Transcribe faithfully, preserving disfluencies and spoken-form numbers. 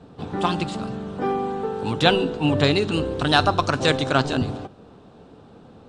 cantik sekali. Kemudian pemuda ini ternyata pekerja di kerajaan itu.